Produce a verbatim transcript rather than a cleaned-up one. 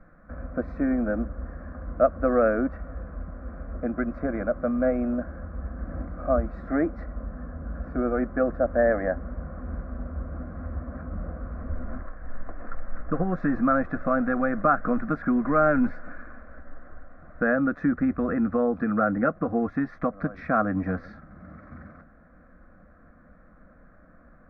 pursuing them up the road in Brintillion, up the main high street, through a very built-up area. The horses managed to find their way back onto the school grounds. Then the two people involved in rounding up the horses stopped to challenge us.